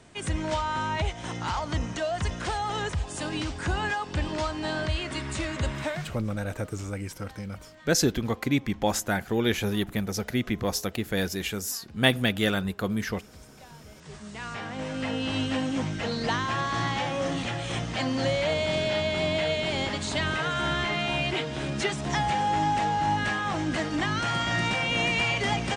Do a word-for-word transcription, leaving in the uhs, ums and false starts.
Reason why all the doors are closed, so you could open one that leads you to the perfect. Honnan eredhet ez az egész történet? Beszéltünk a creepypastákról, és ez egyébként ez a creepypasta kifejezés, ez meg-megjelenik a műsor.